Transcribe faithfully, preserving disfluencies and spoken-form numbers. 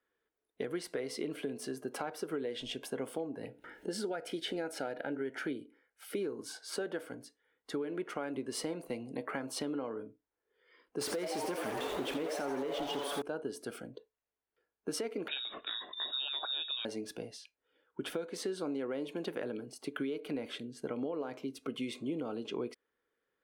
Every space influences the types of relationships that are formed there. This is why teaching outside under a tree feels so different to when we try and do the same thing in a cramped seminar room. The space is different, which makes our relationships with others different. The second is space, which focuses on the arrangement of elements to create connections that are more likely to produce new knowledge or experience.